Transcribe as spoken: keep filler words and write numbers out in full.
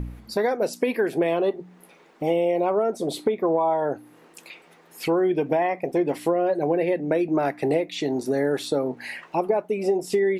So I got my speakers mounted, and I run some speaker wire through the back and through the front, and I went ahead and made my connections there. So I've got these in series